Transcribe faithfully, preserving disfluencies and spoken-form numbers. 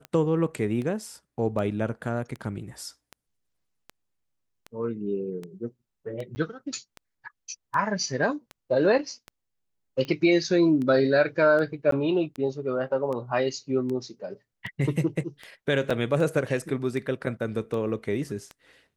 todo lo que digas o bailar cada que camines? Oye, yo, eh, yo creo que ah, ¿será? Tal vez. Es que pienso en bailar cada vez que camino y pienso que voy a estar como en High School Musical. Pero también vas a estar High School Musical cantando todo lo que dices.